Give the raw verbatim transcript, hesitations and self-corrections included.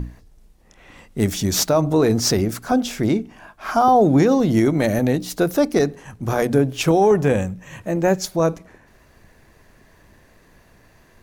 If you stumble in safe country, how will you manage the thicket by the Jordan? And that's what